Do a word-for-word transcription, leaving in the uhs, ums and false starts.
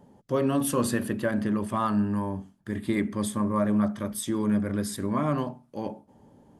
Poi non so se effettivamente lo fanno perché possono provare un'attrazione per l'essere umano o